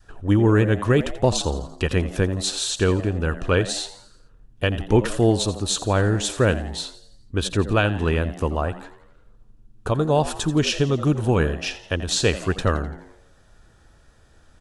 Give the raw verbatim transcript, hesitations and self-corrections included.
We were in a great bustle, getting things stowed in their place, and boatfuls of the squire's friends, Mister Blandly and the like, coming off to wish him a good voyage and a safe return.